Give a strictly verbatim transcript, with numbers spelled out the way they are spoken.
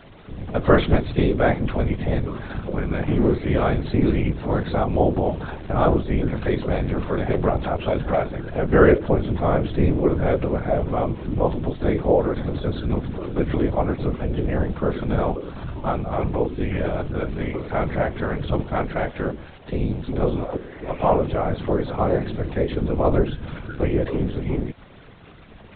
I first met Steve back in twenty ten when uh, he was the I N C lead for ExxonMobil, and I was the interface manager for the Hebron topsides project. At various points in time, Steve would have had to have um, multiple stakeholders consisting of literally hundreds of engineering personnel on, on both the, uh, the, the contractor and subcontractor teams. He doesn't apologize for his high expectations of others, but yet he's, he